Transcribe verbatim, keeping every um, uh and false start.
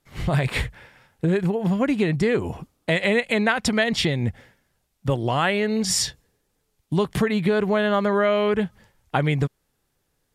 Like, what are you going to do? And, and and not to mention, the Lions look pretty good winning on the road. I mean, the